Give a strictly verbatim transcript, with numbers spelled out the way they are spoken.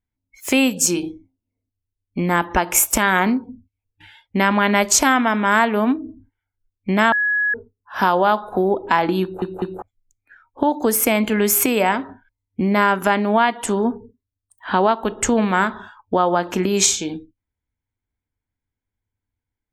Fiji na Pakistan na mwanachama maalum na hawakualikwa, huku Saint Lucia na Vanuatu hawakutuma wawakilishi.